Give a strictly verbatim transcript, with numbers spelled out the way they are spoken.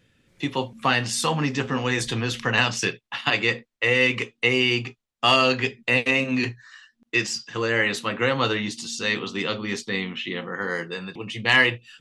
People find so many different ways to mispronounce it. I get egg, egg, ugh, eng. It's hilarious. My grandmother used to say it was the ugliest name she ever heard. And when she married